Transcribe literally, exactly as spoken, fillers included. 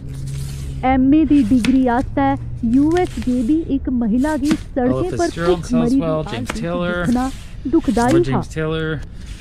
M A the degree आस्ते US गे दी एक महिला की सड़कें पर भुख मरी दिखना दुखदाई था।